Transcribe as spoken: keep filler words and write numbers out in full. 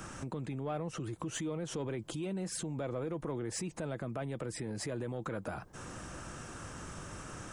Continuaron sus discusiones sobre quién es un verdadero progresista en la campaña presidencial demócrata.